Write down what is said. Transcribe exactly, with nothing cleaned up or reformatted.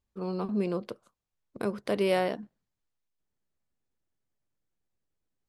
unos minutos. Me gustaría.